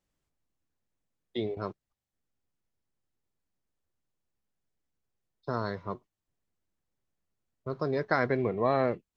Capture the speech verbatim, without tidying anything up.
จริงครับใช่ครับแล้วตอนนี้กลายเป็นเหมือนว่า